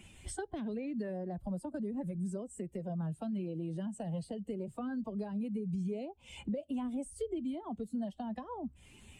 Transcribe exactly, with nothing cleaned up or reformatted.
Ça, parler de la promotion qu'on a eue avec vous autres, c'était vraiment le fun. Les, les gens s'arrachaient le téléphone pour gagner des billets. Ben, il en reste-tu des billets? On peut-tu en acheter encore?